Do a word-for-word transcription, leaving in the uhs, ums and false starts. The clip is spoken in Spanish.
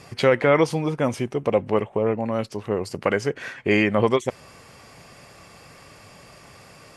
De hecho, hay que darnos un descansito para poder jugar alguno de estos juegos, ¿te parece? Y nosotros